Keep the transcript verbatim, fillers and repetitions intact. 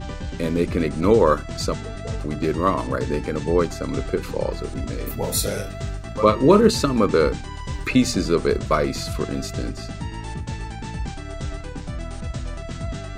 and they can ignore something we did wrong, right? They can avoid some of the pitfalls that we made. Well said. But what are some of the pieces of advice, for instance,